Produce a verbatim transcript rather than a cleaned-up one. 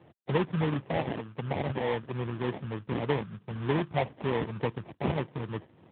In eighteen eighty-five, the modern way of immunization was brought in, when Louis Pasteur injected spinal fluid